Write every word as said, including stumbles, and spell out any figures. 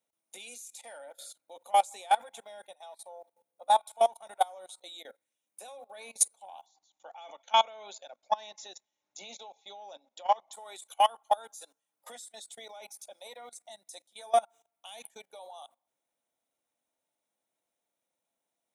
These tariffs will cost the average American household about twelve hundred dollars a year. They'll raise costs for avocados and appliances, diesel fuel and dog toys, car parts and Christmas tree lights, tomatoes and tequila. I could go on.